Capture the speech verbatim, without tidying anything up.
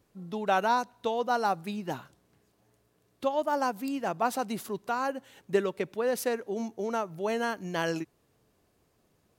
durará toda la vida. Toda la vida vas a disfrutar de lo que puede ser un, una buena nalga.